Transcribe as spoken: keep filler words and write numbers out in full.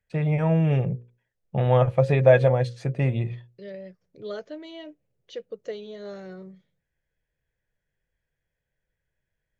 Seria um, uma facilidade a mais que você teria. É, lá também é, tipo, tem a,